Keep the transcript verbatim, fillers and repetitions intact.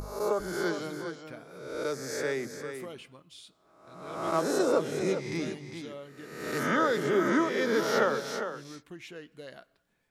refreshments. And uh, things, uh, if you're in the church, we appreciate that.